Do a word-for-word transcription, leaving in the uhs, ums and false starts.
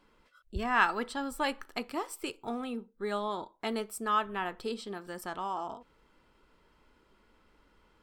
Yeah, which I was like, I guess the only real, and it's not an adaptation of this at all.